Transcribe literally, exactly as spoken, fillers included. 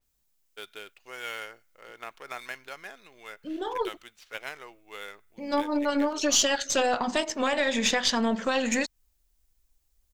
de, de trouver un, un emploi dans le même domaine ou euh, c'est Non, un peu différent là où, euh, où tu non, non, appliques non, je présentement? cherche. euh, en fait, moi, là, je cherche un emploi juste